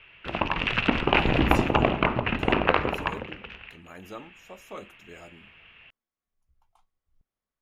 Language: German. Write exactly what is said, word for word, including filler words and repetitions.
Alle Ziele können und sollten gemeinsam verfolgt werden.